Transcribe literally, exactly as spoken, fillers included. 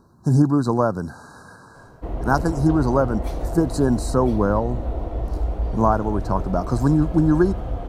in Hebrews eleven. And I think Hebrews eleven fits in so well in light of what we talked about. Because when you when you read